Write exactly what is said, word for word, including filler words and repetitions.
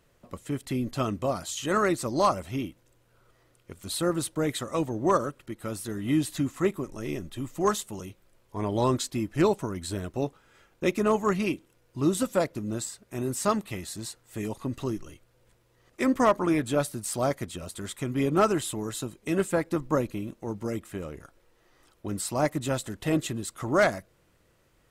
A fifteen ton bus generates a lot of heat. If the service brakes are overworked because they're used too frequently and too forcefully, on a long steep hill for example, they can overheat, lose effectiveness, and in some cases fail completely. Improperly adjusted slack adjusters can be another source of ineffective braking or brake failure. When slack adjuster tension is correct,